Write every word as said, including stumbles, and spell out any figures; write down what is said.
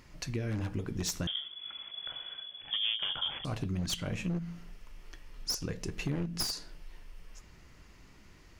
to go and have a look at this thing. Site administration, select appearance,